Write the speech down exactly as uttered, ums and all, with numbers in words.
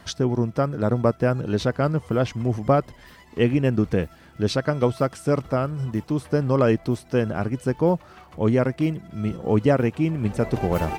Asteburuntan larun batean Lesakan flash move bat eginen dute. Lesakan gauzak zertan dituzten, nola dituzten argitzeko, oiarrekin, oiarrekin mintzatuko gara.